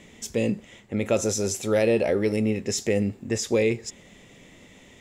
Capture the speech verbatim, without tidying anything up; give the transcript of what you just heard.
spin, and because this is threaded, I really need it to spin this way.